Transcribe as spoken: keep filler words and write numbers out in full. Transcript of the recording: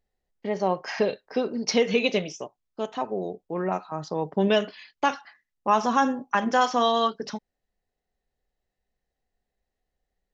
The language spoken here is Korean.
그래서 그 그 제 되게 재밌어. 그거 타고 올라가서 보면 딱 와서 한 앉아서 그 정